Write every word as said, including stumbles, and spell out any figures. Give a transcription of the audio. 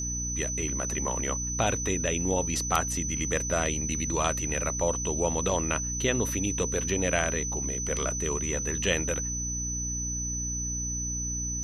e il matrimonio parte dai nuovi spazi di libertà individuati nel rapporto uomo-donna che hanno finito per generare, come per la teoria del gender,